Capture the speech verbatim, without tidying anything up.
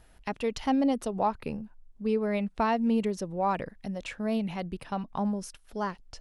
After ten minutes of walking, we were in five meters of water and the terrain had become almost flat.